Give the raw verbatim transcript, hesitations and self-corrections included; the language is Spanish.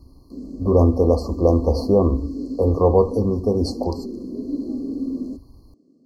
Durante la suplantación, el robot emite discursos.